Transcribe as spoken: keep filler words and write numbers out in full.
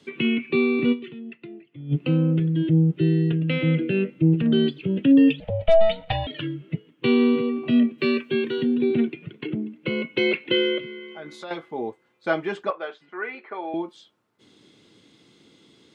And so forth. So I've just got those three chords